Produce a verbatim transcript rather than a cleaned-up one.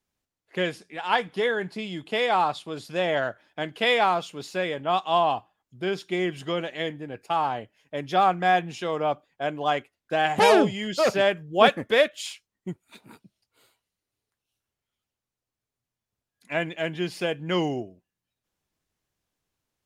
Because I guarantee you Chaos was there, and Chaos was saying, uh-uh, this game's going to end in a tie. And John Madden showed up and like, the hell you said what, bitch? and and just said no.